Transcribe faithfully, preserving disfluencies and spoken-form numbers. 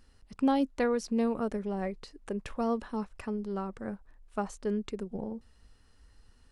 At night there was no other light than twelve half candelabra fastened to the wall.